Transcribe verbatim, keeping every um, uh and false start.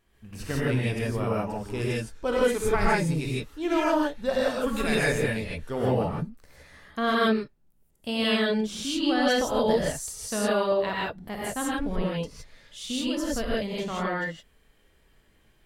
discriminating against who I want kids, but it was surprising. You know what? Forget I said anything. Go on. Um, and she was the oldest, so at, at some point, she was put in charge